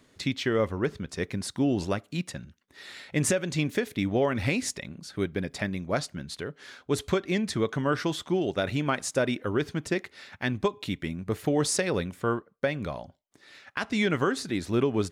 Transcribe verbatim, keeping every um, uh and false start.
teacher of arithmetic in schools like Eton. In seventeen fifty, Warren Hastings, who had been attending Westminster, was put into a commercial school that he might study arithmetic and bookkeeping before sailing for Bengal. At the universities, Liddell was